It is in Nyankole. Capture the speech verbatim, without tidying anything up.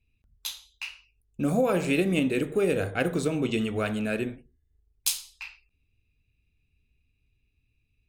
Noho wajwire emyenda erikwera arikuza omu bugyenyi bwa nyina rime.